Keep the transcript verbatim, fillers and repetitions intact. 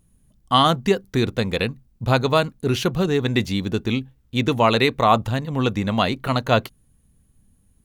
ആദ്യ തീർത്ഥങ്കരൻ ഭഗവാൻ ഋഷഭദേവന്റെ ജീവിതത്തിൽ ഇത് വളരെ പ്രാധാന്യമുള്ള ദിനമായി കണക്കാക്കി.